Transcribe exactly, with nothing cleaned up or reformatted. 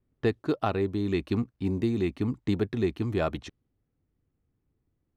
തെക്ക് അറേബ്യയിലേക്കും ഇന്ത്യയിലേക്കും ടിബറ്റിലേക്കും വ്യാപിച്ചു.